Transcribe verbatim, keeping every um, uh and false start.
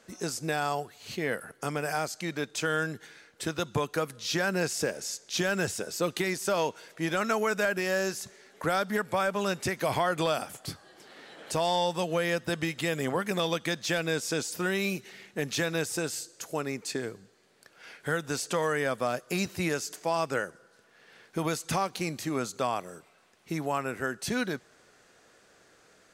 is now here. I'm going to ask you to turn to the book of Genesis. Genesis. Okay, so if you don't know where that is, grab your Bible and take a hard left. It's all the way at the beginning. We're going to look at Genesis three and Genesis twenty-two. I heard the story of an atheist father who was talking to his daughter. He wanted her too to